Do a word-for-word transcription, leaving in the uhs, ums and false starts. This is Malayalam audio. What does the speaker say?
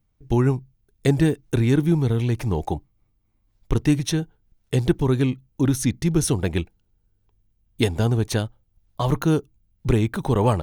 എപ്പോഴും എന്റെ റിയർവ്യൂ മിററിലേക്ക് നോക്കും, പ്രത്യേകിച്ച് എന്റെ പുറകിൽ ഒരു സിറ്റി ബസ് ഉണ്ടെങ്കിൽ. എന്താന്ന് വെച്ചാ അവർക്ക് ബ്രേക്ക് കുറവാണ്.